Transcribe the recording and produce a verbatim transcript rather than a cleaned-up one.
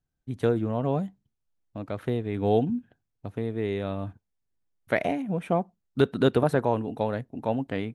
đi chơi chúng nó thôi. Ờ, cà phê về gốm, cà phê về ờ, vẽ workshop. Đợt đợt tớ vào Sài Gòn cũng có đấy, cũng có một cái